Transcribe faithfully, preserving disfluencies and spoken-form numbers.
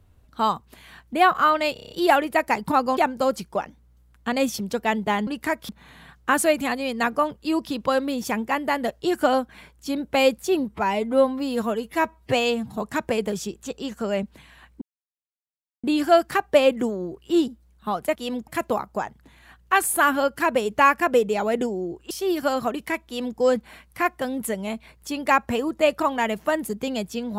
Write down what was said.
吼，了后呢，以后你再家看讲点倒一罐，安尼是毋足简单。你较啊，所以听见若讲有机保养品上简单的一盒，真白净白润味，互你较白，互较白就是这一盒的。二盒较白乳液，吼，这金较大罐。啊，三盒较袂焦、较袂撩的乳液，四盒互你较金均、较光泽的，增加皮肤抵抗力的分子丁的精华。